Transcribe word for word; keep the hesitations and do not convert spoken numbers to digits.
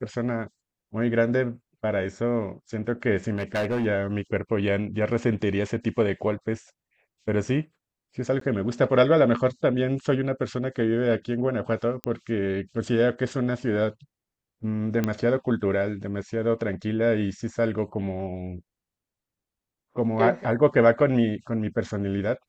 persona muy grande para eso. Siento que si me caigo ya mi cuerpo ya, ya resentiría ese tipo de golpes. Pero sí, sí es algo que me gusta. Por algo a lo mejor también soy una persona que vive aquí en Guanajuato porque considero que es una ciudad mm, demasiado cultural, demasiado tranquila y sí es algo como, como a- Sí, algo que va con mi, con mi personalidad.